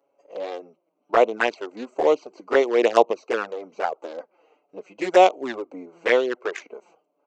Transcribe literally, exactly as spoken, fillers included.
and write a nice review for us. It's a great way to help us get our names out there. And if you do that, we would be very appreciative.